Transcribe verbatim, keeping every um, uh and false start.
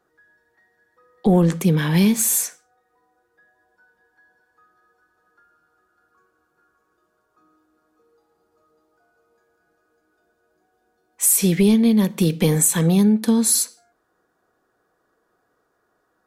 Última vez. Si vienen a ti pensamientos,